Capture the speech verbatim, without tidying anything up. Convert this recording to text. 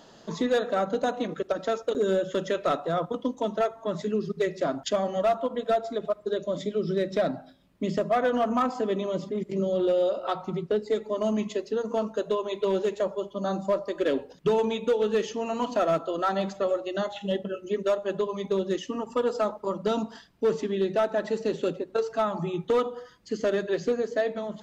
Consider că atâta timp cât această uh, societate a avut un contract cu Consiliul Județean și a onorat obligațiile față de Consiliul Județean, mi se pare normal să venim în sprijinul uh, activității economice, ținând cont că două mii douăzeci a fost un an foarte greu. două mii douăzeci și unu nu se arată un an extraordinar și noi prelungim doar pe două mii douăzeci și unu, fără să acordăm posibilitatea acestei societăți ca în viitor să se redreseze, să aibă un